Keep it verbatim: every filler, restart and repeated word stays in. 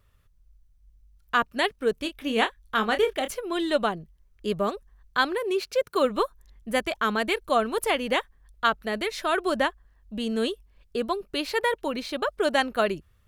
আপনার প্রতিক্রিয়া আমাদের কাছে মূল্যবান এবং আমরা নিশ্চিত করব যাতে আমাদের কর্মচারীরা আপনাদের সর্বদা বিনয়ী এবং পেশাদার পরিষেবা প্রদান করে।